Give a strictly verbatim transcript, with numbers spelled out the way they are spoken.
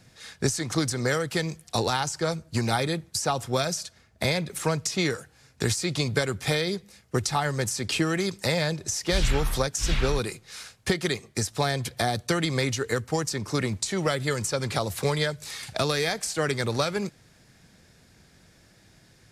This includes American, Alaska, United, Southwest, and Frontier. They're seeking better pay, retirement security, and schedule flexibility. Picketing is planned at thirty major airports, including two right here in Southern California. L A X starting at eleven.